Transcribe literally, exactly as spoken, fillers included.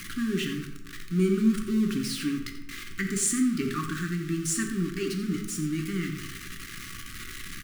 Persian, near North Audley Street, and descended after having been seven or eight minutes in the air.